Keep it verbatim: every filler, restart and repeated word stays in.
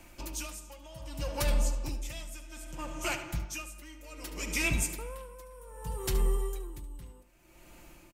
Just belong in your whims. Who cares if it's perfect? Just be one who begins.